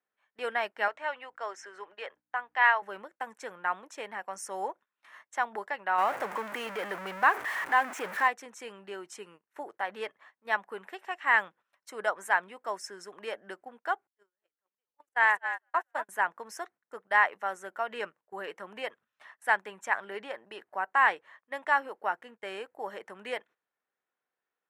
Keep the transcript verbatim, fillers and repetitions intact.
Điều này kéo theo nhu cầu sử dụng điện tăng cao với mức tăng trưởng nóng trên hai con số. Trong bối cảnh đó, Tổng công ty Điện lực miền Bắc đang triển khai chương trình điều chỉnh phụ tải điện nhằm khuyến khích khách hàng chủ động giảm nhu cầu sử dụng điện được cung cấp từ hệ thống quốc gia, góp phần giảm công suất cực đại vào giờ cao điểm của hệ thống điện, giảm tình trạng lưới điện bị quá tải, nâng cao hiệu quả kinh tế của hệ thống điện.